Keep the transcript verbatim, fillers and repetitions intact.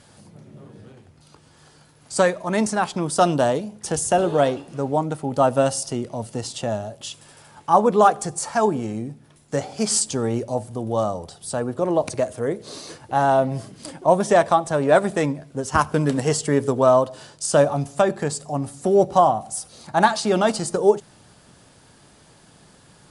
So on International Sunday, to celebrate the wonderful diversity of this church, I would like to tell you the history of the world. So we've got a lot to get through. Um, obviously, I can't tell you everything that's happened in the history of the world, so I'm focused on four parts. And actually, you'll notice that